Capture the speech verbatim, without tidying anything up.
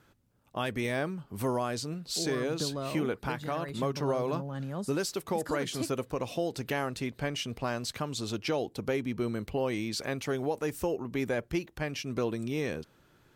I B M, Verizon, Sears, Hewlett-Packard, Motorola. The list of corporations that have put a halt to guaranteed pension plans comes as a jolt to baby boom employees entering what they thought would be their peak pension building years.